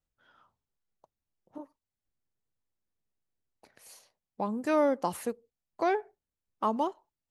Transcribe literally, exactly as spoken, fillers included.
어, 완결 났을걸? 아마?